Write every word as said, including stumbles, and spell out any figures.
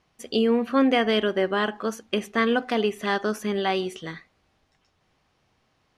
Y un fondeadero de barcos están localizados en la isla.